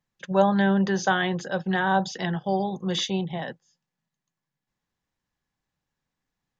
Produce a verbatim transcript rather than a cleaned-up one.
well-known designs of knobs and whole machine heads.